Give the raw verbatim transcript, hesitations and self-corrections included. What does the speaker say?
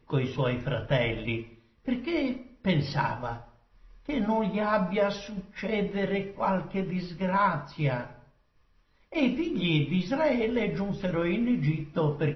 coi suoi fratelli, perché pensava che non gli abbia a succedere qualche disgrazia. E i figli di Israele giunsero in Egitto per